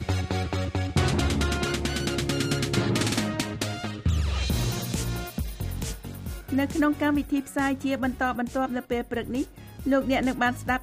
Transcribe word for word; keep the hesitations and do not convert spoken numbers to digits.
នៅក្នុងកម្មវិធីផ្សាយជាបន្តបន្ទាប់នៅពេលព្រឹកនេះលោកអ្នកនឹងបានស្ដាប់